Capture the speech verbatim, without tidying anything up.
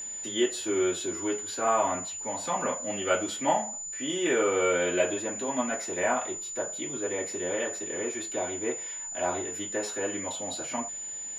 Essayer de se, se jouer tout ça un petit coup ensemble, on y va doucement, puis euh, la deuxième tourne on accélère, et petit à petit vous allez accélérer, accélérer jusqu'à arriver à la vitesse réelle du morceau en sachant